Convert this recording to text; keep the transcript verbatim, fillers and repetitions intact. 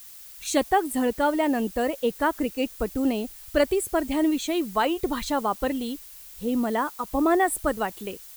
शतक झळकावल्यानंतर एका क्रिकेटपटूने प्रतिस्पर्ध्यांविषयी वाईट भाषा वापरली हे मला अपमानास्पद वाटले.